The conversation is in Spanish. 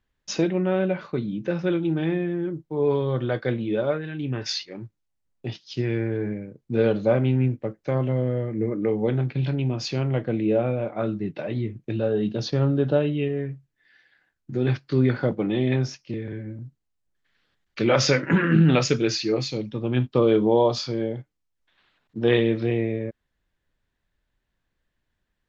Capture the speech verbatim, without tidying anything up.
Ser una de las joyitas del anime por la calidad de la animación. Es que de verdad a mí me impacta lo, lo, lo bueno que es la animación, la calidad al detalle, es la dedicación al detalle de un estudio japonés que, que lo hace, lo hace precioso, el tratamiento de voces, de, de